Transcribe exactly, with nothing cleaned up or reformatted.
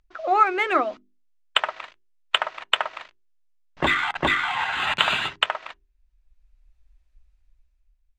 or a mineral.